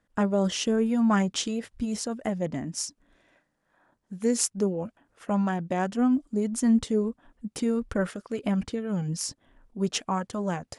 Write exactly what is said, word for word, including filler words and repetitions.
I will show you my chief piece of evidence. This door from my bedroom leads into two perfectly empty rooms, which are to let.